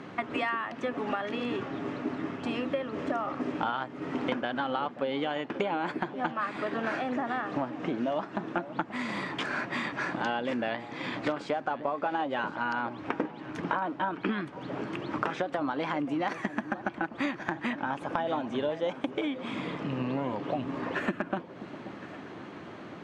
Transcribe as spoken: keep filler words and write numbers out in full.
Tia chưa cùng Mali chỉ tên lục trò à tên đó là phải do tia á mà của tôi nói em thật à thì nó à lên đây trong xe ta bỏ cái này giờ à à à có số cho Mali hành gì nữa à sao phải làm gì đó chứ ngủ không